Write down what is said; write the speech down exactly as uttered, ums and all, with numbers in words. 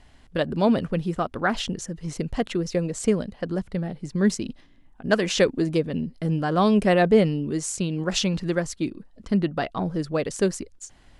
But at the moment when he thought the rashness of his impetuous young assailant had left him at his mercy, another shout was given, and La Longue Carabine was seen rushing to the rescue, attended by all his white associates.